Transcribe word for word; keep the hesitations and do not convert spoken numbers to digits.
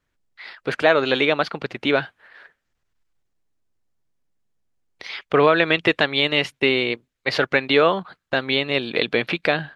Pues claro, de la liga más competitiva. Probablemente también este me sorprendió también el, el Benfica.